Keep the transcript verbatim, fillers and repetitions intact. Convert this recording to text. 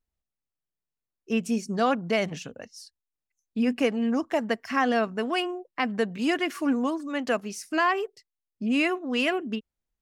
It is not dangerous. You can look at the color of the wing, at the beautiful movement of his flight. You will be